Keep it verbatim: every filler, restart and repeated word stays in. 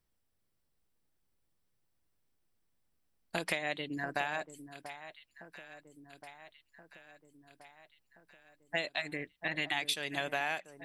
Okay, I didn't know that. I, I did I didn't actually know that.